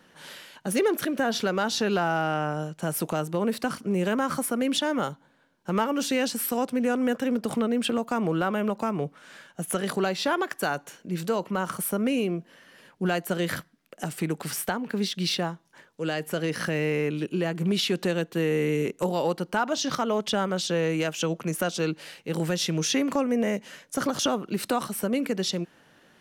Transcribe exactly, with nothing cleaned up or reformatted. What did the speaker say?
אז אם הם צריכים את ההשלמה של התעסוקה, אז בואו נפתח, נראה מה החסמים שמה. אמרנו שיש עשרות מיליון מטרים מתוכננים שלא קמו, למה הם לא קמו? אז צריך אולי שמה קצת לבדוק מה החסמים, אולי צריך אפילו סתם כביש גישה, אולי צריך אה, להגמיש יותר את אה, הוראות הטבע שחלות שם, שיאפשרו כניסה של עירובי שימושים כל מיני, צריך לחשוב, לפתוח חסמים כדי שהם